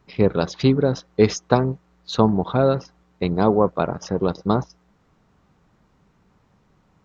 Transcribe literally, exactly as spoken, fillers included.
que las fibras están son mojadas en agua para hacerlas más